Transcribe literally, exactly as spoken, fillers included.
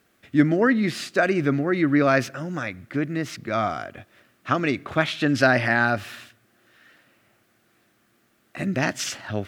The more you study, the more you realize, oh my goodness, God, how many questions I have. And that's healthy.